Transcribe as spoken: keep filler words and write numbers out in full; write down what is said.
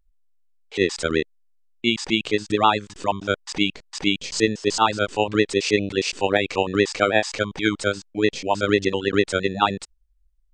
History. E-speak is derived from the speak, speech synthesizer for British English for Acorn RISC-O S computers, which was originally written in nineteen